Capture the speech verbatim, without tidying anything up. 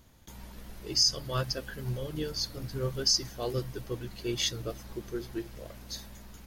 A somewhat acrimonious controversy followed the publication of Cooper's report.